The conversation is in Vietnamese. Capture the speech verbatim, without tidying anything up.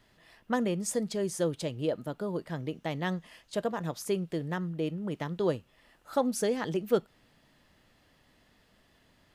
mang đến sân chơi giàu trải nghiệm và cơ hội khẳng định tài năng cho các bạn học sinh từ năm đến mười tám tuổi, không giới hạn lĩnh vực.